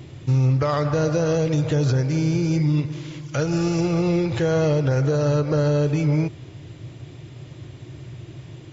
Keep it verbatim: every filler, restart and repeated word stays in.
بعد ذلك زنيم أن كان ذا مال